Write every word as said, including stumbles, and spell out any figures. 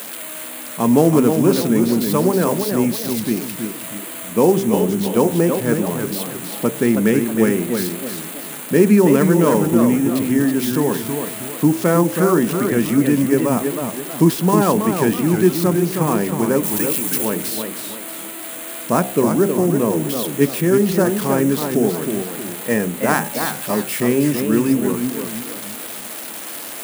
A moment of listening when someone else needs to speak. Those moments don't make headlines, but they make waves. Maybe you'll never know who needed to hear your story, who found courage because you didn't give up, who smiled because you did something kind without thinking twice. But the ripple knows it carries that kindness forward, and that's how change really works.